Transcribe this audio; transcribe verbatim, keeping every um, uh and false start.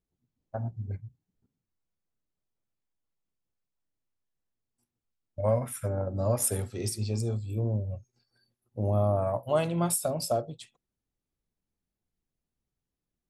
Nossa, nossa, eu vi, esses dias eu vi um, uma, uma animação, sabe? Tipo,